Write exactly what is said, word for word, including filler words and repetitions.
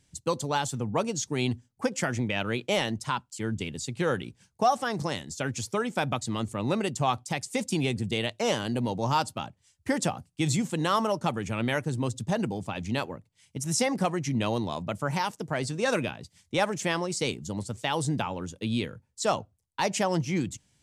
It's built to last with a rugged screen, quick charging battery, and top-tier data security. Qualifying plans start at just thirty-five bucks a month for unlimited talk, text, fifteen gigs of data, and a mobile hotspot. Pure Talk gives you phenomenal coverage on America's most dependable five G network. It's the same coverage you know and love, but for half the price of the other guys. The average family saves almost one thousand dollars a year. So, I challenge you to